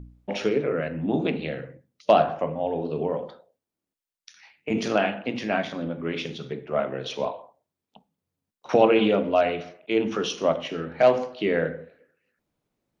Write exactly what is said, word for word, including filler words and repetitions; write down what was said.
trailer and move in here, but from all over the world. Interla- international immigration is a big driver as well. Quality of life, infrastructure, healthcare,